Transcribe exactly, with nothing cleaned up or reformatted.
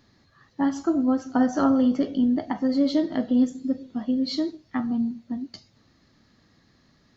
Roscoe was also a leader in the association against the Prohibition Amendment.